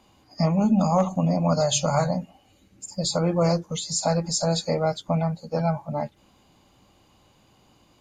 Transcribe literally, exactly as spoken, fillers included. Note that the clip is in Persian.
امروز نهار خونه مادر شوهره. حسابی باید پشت سر پسرش غیبت کنم تا دلم خنک.